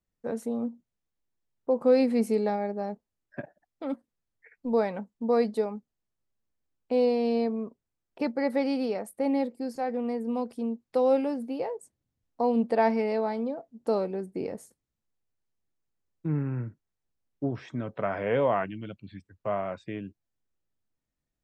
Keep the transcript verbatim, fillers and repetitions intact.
Así, un poco difícil, la verdad. Mm, Bueno, voy yo. Em, ¿qué preferirías? ¿Tener que usar un smoking todos los días o un traje de baño todos los días? Mm, uf, no traje de baño, me la pusiste fácil.